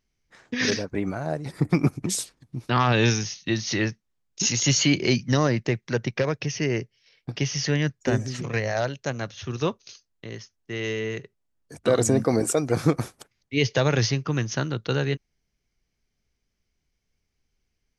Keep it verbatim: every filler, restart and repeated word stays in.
de la primaria. No, es, es- es- sí, sí, sí, ey, no, y te platicaba que ese, que ese sueño Sí, tan sí, sí. surreal, tan absurdo, este, Está no, recién n- comenzando. y estaba recién comenzando, todavía